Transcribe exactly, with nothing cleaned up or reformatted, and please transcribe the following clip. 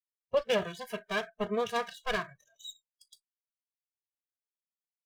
pot veure's afectat per molts altres paràmetres.